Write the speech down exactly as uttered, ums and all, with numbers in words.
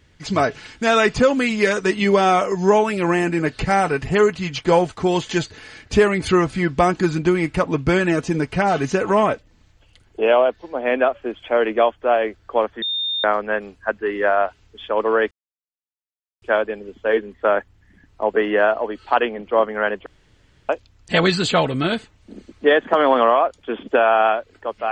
Thanks, mate. Now, they tell me uh, that you are rolling around in a cart at Heritage Golf Course, just tearing through a few bunkers and doing a couple of burnouts in the cart. Is that right? Yeah, I put my hand up for this charity golf day quite a few years ago and then had the, uh, the shoulder wreck at the end of the season. So I'll be uh, I'll be putting and driving around. In- How is the shoulder, Murph? Yeah, it's coming along all right. Just uh, got back.